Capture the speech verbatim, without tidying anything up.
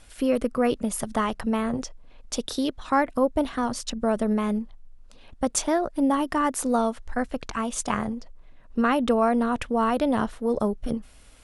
fear the greatness of thy command, to keep heart open house to brother men. But till in thy God's love perfect I stand, my door not wide enough will open.